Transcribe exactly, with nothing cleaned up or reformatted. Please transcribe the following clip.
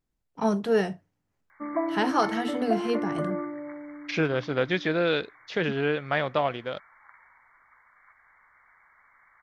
哦，对，还好它是那个黑白的。是的，是的，就觉得确实蛮有道理的。